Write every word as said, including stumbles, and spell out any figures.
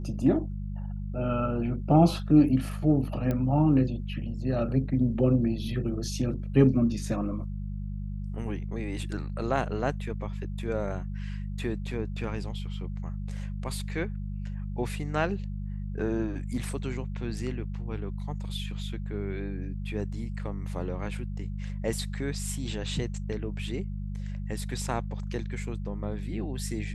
quotidien. Euh, je pense qu'il faut vraiment les utiliser avec une bonne mesure et aussi un très bon discernement. Oui, oui, oui, je- là, là, tu as parfait, tu as, tu, as- tu as- tu as raison sur ce point. Parce que, au final, euh, il faut toujours peser le pour et le contre sur ce que tu as dit comme valeur ajoutée. Est-ce que si j'achète tel objet, est-ce que ça apporte quelque chose dans ma vie ou c'est